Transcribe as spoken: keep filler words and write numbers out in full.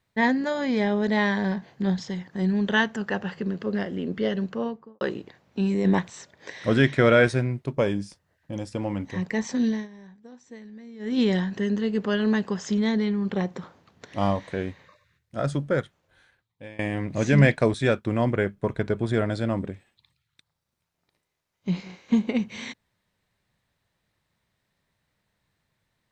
Ando y ahora, no sé, en un rato capaz que me ponga a limpiar un poco y, y demás. Oye, ¿qué hora es en tu país en este momento? Acá son las doce del mediodía, tendré que ponerme a cocinar en un rato. Ah, ok. Ah, súper. Em, oye, Sí. me causía tu nombre. ¿Por qué te pusieron ese nombre?